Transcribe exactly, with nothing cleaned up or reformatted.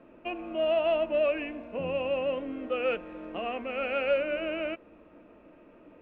nuovo in fonde a me